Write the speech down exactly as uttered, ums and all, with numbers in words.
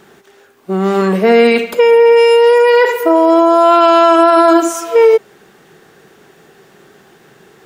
Hun heitir